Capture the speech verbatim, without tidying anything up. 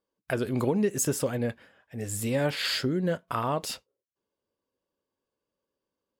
Also im Grunde ist es so eine, eine sehr schöne Art,